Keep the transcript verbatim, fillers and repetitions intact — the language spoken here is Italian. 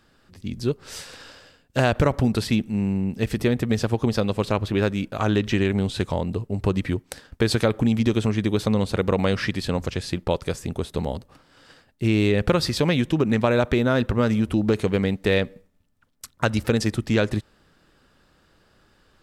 utilizzo. Eh, però appunto sì, mh, effettivamente Mesa Fuoco mi sta dando forse la possibilità di alleggerirmi un secondo, un po' di più. Penso che alcuni video che sono usciti quest'anno non sarebbero mai usciti se non facessi il podcast in questo modo. E, però sì, secondo me YouTube ne vale la pena. Il problema di YouTube è che ovviamente, a differenza di tutti gli altri